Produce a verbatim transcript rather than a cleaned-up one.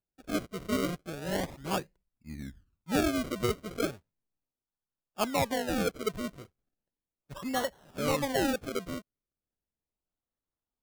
last night. You. I'm not going to lie to the people. I'm not, I'm not going to lie to the people.